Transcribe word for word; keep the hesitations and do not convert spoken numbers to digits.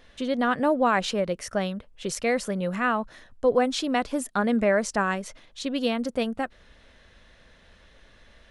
She did not know why she had exclaimed. She scarcely knew how, but when she met his unembarrassed eyes, she began to think that